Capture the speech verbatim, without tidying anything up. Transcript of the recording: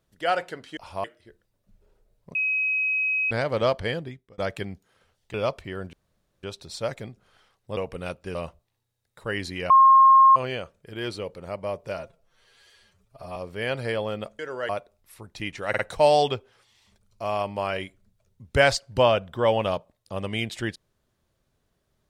Got a computer right here. I have it up handy, but I can get it up here in just a second. Let's open at the uh, crazy app. Oh, yeah, it is open. How about that? Uh, Van Halen for teacher. I called uh, my best bud growing up on the mean streets